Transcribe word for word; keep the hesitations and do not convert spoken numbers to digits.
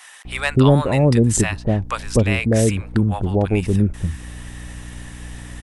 He went, he went on into the set, but his legs seemed to wobble beneath him.